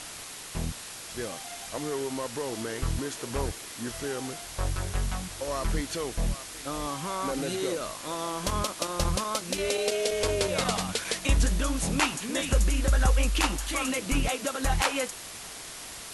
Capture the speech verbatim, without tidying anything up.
Yeah, I'm here with my bro, man, Mister Bo. You feel me? O I P two. Uh-huh, yeah, uh-huh, uh-huh, yeah. Introduce me, Mister B double O N Key, from that D A double L A S.